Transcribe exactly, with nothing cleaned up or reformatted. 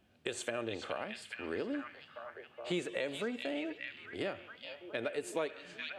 is found in Christ? Really? He's everything? Yeah. And it's like,